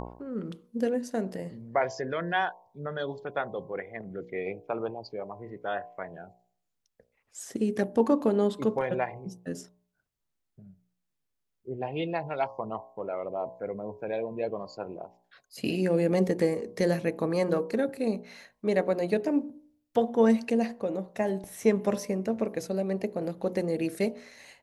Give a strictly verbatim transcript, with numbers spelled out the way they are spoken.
Mm, interesante. Barcelona no me gusta tanto, por ejemplo, que es tal vez la ciudad más visitada de España. Sí, tampoco Y conozco, pues pero las, i- es eso. y las islas no las conozco, la verdad, pero me gustaría algún día conocerlas. Sí, obviamente te, te las recomiendo. Creo que, mira, bueno, yo tampoco es que las conozca al cien por ciento porque solamente conozco Tenerife.